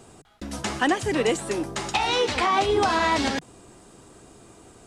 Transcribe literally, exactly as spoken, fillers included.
話せるレッスン英会話の